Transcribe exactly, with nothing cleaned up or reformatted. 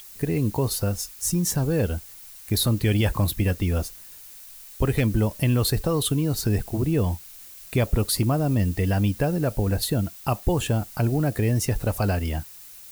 creen cosas sin saber que son teorías conspirativas. Por ejemplo, en los Estados Unidos se descubrió que aproximadamente la mitad de la población apoya alguna creencia estrafalaria.